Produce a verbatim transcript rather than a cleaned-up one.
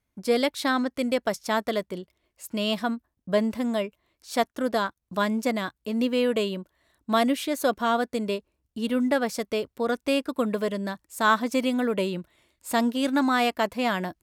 ജലക്ഷാമത്തിന്റെ പശ്ചാത്തലത്തിൽ സ്നേഹം, ബന്ധങ്ങൾ, ശത്രുത, വഞ്ചന എന്നിവയുടെയും മനുഷ്യസ്വഭാവത്തിന്റെ ഇരുണ്ട വശത്തെ പുറത്തേക്ക് കൊണ്ടുവരുന്ന സാഹചര്യങ്ങളുടെയും സങ്കീർണ്ണമായ കഥയാണ്